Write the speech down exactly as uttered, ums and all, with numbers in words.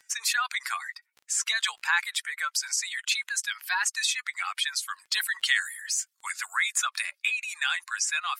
and shopping cart. Schedule package pickups and see your cheapest and fastest shipping options from different carriers. With rates up to eighty-nine percent off